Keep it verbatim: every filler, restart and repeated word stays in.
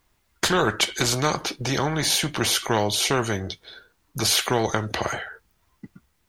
Kl'rt is not the only Super-Skrull serving the Skrull Empire.